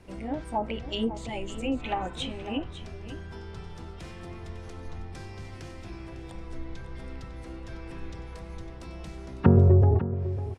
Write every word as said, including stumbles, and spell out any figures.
Forty eight సైజ్ది ఇట్లా వచ్చింది.